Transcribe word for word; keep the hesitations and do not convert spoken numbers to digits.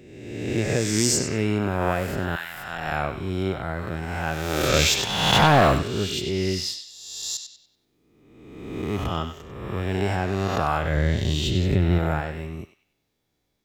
Recently, my wife and I, we are going to have a first child, which is, um, we're going to be having a daughter, and she's going to be arriving